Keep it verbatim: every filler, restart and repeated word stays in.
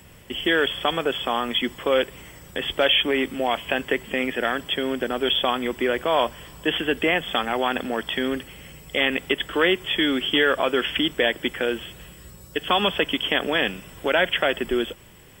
You hear some of the songs you put, especially more authentic things that aren't tuned. Another song you'll be like, oh, this is a dance song, I want it more tuned. And it's great to hear other feedback because it's almost like you can't win. What I've tried to do is